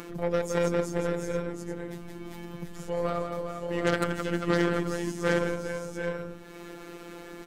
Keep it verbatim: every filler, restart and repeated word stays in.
All that stuff is gonna fall out. You're gonna have to raise, raise, raise, raise.